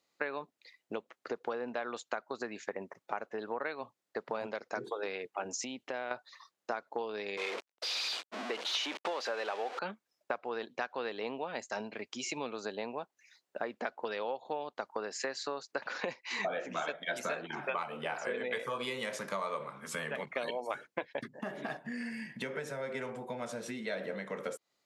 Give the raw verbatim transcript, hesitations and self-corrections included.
borrego, no te pueden dar los tacos de diferente parte del borrego. Te pueden dar taco de pancita, taco de, de chipo, o sea, de la boca, taco de, taco de lengua, están riquísimos los de lengua. Hay taco de ojo, taco de sesos, taco de... Vale, quizá, vale, ya quizá, está, ya, quizá, vale, ya. Empezó bien y has acabado mal. Ese punto acabó mal. Yo pensaba que era un poco más así, ya, ya me cortaste.